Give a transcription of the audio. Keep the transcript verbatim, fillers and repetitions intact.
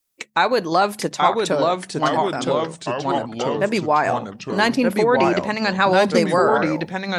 I would love to talk I would to love to I would love to talk to That'd be wild. nineteen forty, depending on how old they were. Depending on